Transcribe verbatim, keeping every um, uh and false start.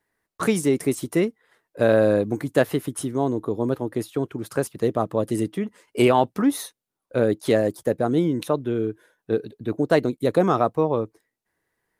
prise d'électricité, heu, donc qui t'a fait effectivement donc remettre en question tout le stress que tu avais par rapport à tes études et en plus, heu, qui a qui t'a permis une sorte de, heu, de contact. Donc il y a quand même un rapport, heu